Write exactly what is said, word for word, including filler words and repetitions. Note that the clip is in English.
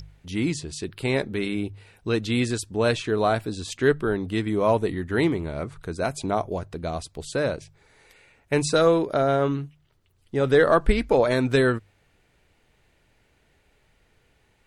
Jesus. It can't be, let Jesus bless your life as a stripper and give you all that you're dreaming of, because that's not what the gospel says. And so, um, you know, there are people, and they're